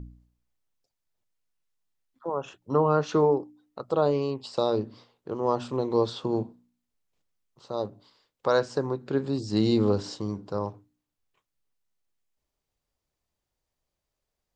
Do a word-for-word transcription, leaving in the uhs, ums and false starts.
Não acho, não acho atraente, sabe? Eu não acho um negócio, sabe? Parece ser muito previsível, assim, então.